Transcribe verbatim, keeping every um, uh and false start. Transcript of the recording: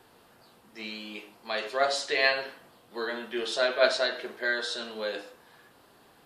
The my thrust stand, we're going to do a side-by-side comparison with